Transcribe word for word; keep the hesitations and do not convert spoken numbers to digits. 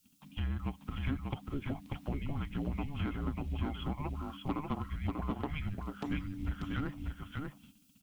Y los tres, los tres proponibles que uno quiere, uno quiere solo, para requerimos la familia. ¿Sí? ¿Sí? ¿Sí?